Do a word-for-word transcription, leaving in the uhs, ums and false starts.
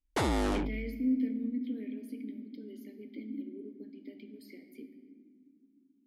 Eta ez du termometro errazik neurtu dezaketen helburu kuantitatibo zehatzik.